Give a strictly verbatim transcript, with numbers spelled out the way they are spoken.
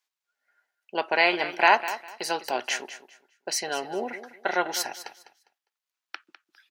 L'aparell emprat és el totxo, essent el mur arrebossat.